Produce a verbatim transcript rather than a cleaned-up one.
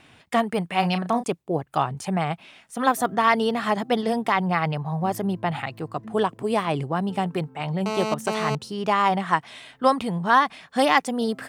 การเปลี่ยนแปลงเนี่ยมันต้องเจ็บปวดก่อนใช่ไหมสำหรับสัปดาห์นี้นะคะถ้าเป็นเรื่องการงานเนี่ยมองว่าจะมีปัญหาเกี่ยวกับผู้หลักผู้ใหญ่หรือว่ามีการเปลี่ยนแปลงเรื่องเกี่ยวกับสถานที่ได้นะคะรวมถึงว่าเฮ้ยอาจจะมี